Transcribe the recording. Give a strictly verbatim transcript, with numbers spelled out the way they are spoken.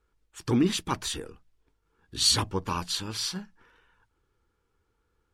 V tom již patřil. Zapotácel se